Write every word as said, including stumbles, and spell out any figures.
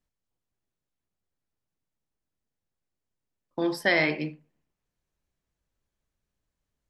Consegue.